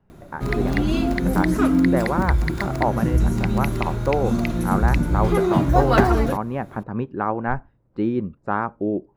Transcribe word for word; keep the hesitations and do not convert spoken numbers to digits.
อ่ะคืออย่างนี้นะครับแต่ว่าถ้าออกมาในลักษณะว่าตอบโต้เอาละเราจะตอบโต้นะตอนนี้พันธมิตรเรานะจีนซาอุ